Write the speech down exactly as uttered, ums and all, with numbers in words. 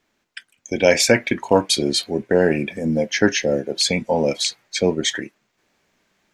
The dissected corpses were buried in the churchyard of Saint Olave's, Silver Street.